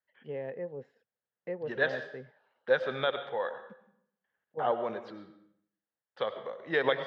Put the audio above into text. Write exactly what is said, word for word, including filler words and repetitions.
Yeah, it was it was Yeah, that's nasty. that's another part I What? wanted to talk about. Yeah, like you